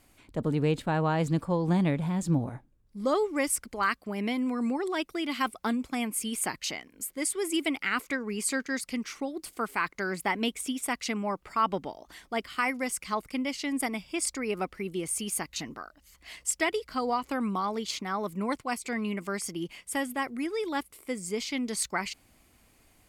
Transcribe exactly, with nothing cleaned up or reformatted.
W H Y Y's Nicole Leonard has more. Low-risk Black women were more likely to have unplanned C-sections. This was even after researchers controlled for factors that make C-section more probable, like high-risk health conditions and a history of a previous C-section birth. Study co-author Molly Schnell of Northwestern University says that really left physician discretion.